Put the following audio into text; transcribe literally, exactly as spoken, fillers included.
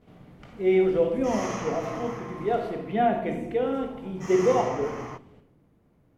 Et aujourd'hui, on se rend compte que Duvillac, c'est bien quelqu'un qui déborde